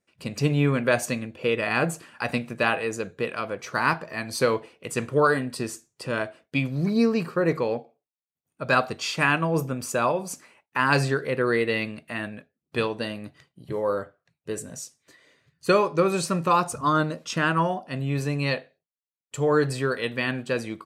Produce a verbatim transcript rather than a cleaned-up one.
continue investing in paid ads, I think that that is a bit of a trap. And so it's important to, to be really critical about the channels themselves as you're iterating and building your business. So those are some thoughts on channel and using it towards your advantage as you